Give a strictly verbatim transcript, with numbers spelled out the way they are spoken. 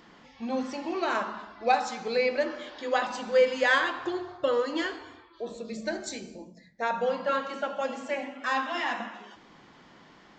no singular. O artigo, lembra que o artigo ele acompanha o substantivo, tá bom? Então aqui só pode ser a goiaba.